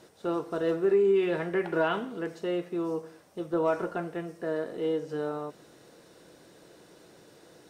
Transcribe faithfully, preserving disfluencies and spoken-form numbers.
So for every one hundred gram, let's say if you if the water content uh, is uh,